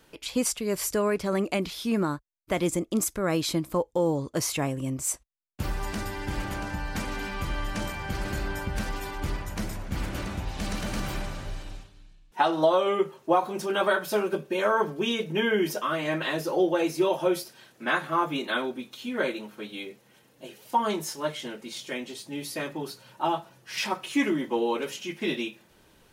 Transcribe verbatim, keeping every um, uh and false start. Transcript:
history of storytelling and humour that is an inspiration for all Australians. Hello, welcome to another episode of The Bearer of Weird News. I am, as always, your host, Matt Harvey, and I will be curating for you a fine selection of the strangest news samples, a charcuterie board of stupidity.